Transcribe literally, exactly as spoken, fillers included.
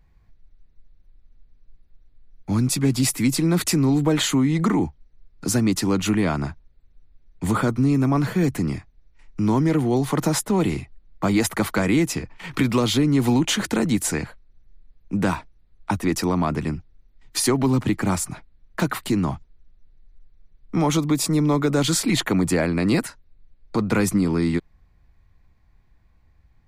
«Он тебя действительно втянул в большую игру», — заметила Джулиана. «Выходные на Манхэттене, номер в Уолфорд-Астории, поездка в карете, предложение в лучших традициях». «Да», — ответила Маделин, — «все было прекрасно, как в кино». «Может быть, немного даже слишком идеально, нет?» — поддразнила ее.